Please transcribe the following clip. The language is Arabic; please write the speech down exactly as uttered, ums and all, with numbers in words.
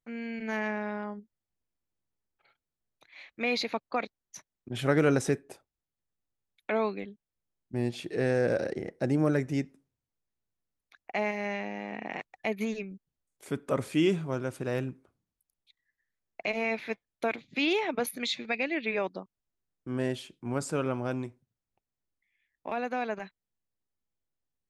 أمم، آه، ماشي فكرت. مش راجل ولا ست؟ راجل. مش آه قديم ولا جديد؟ آه قديم. في الترفيه ولا في العلم؟ آه في الترفيه بس مش في مجال الرياضة. ماشي، ممثل ولا مغني؟ ولا ده ولا ده.